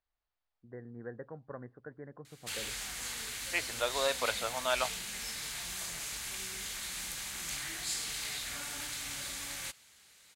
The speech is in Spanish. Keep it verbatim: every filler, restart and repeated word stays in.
del nivel de compromiso que él tiene con sus papeles. Sí, sin duda, y por eso es uno de los...